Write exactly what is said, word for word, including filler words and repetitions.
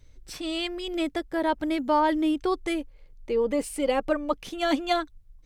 छें म्हीनें तक्कर अपने बाल नेईं धोते ते ओह्दे सिरै पर मक्खियां हियां।